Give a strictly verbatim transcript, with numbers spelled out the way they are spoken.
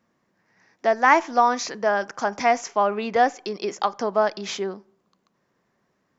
the Life launched the contest for readers in its October issue